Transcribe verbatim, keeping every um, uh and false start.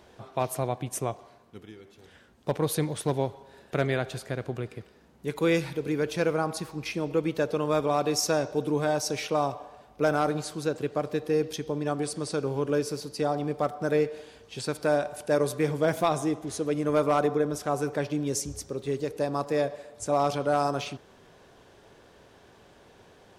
Václava Pícla. Dobrý večer. Poprosím o slovo premiéra České republiky. Děkuji, dobrý večer. V rámci funkčního období této nové vlády se podruhé sešla plenární schůze tripartity. Připomínám, že jsme se dohodli se sociálními partnery, že se v té, v té rozběhové fázi působení nové vlády budeme scházet každý měsíc, protože těch témat je celá řada. Naší